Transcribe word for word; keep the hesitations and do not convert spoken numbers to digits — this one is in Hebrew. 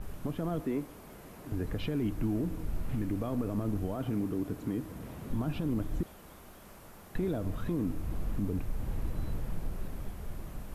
כמו שאמרתי, זה קשה לאיתור, מדובר ברמה גבוהה של מודעות עצמית. מה שאני מציע, להתחיל להבחין בין